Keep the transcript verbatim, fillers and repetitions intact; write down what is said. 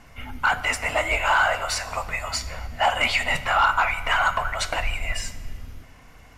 Antes de la llegada de los europeos, la región estaba habitada por los carides.